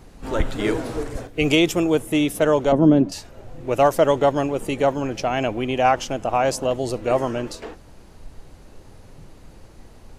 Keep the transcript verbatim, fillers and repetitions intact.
Like to you? Engagement with the federal government, with our federal government, with the government of China. We need action at the highest levels of government.